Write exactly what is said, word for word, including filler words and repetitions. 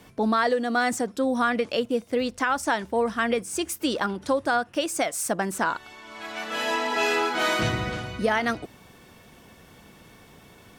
Pumalo naman sa two hundred eighty-three thousand four hundred sixty ang total cases sa bansa. Yan ang